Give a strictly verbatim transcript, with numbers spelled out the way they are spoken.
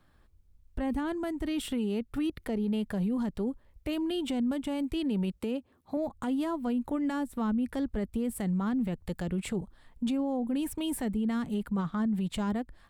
પ્રધાનમંત્રીશ્રીએ tweet કરીને કહ્યું હતું, તેમની જન્મજયંતિ નિમિત્તે હું અય્યા વૈઈકુંડા સ્વામીકલ પ્રત્યે સન્માન વ્યક્ત કરું છું, જેઓ ઓગણીસમી સદીના એક મહાન વિચારક